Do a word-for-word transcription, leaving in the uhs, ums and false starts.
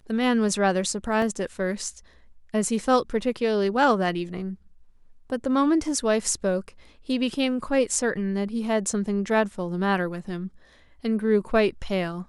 The man was rather surprised at first, as he felt particularly well that evening. But the moment his wife spoke, he became quite certain that he had something dreadful the matter with him, and grew quite pale.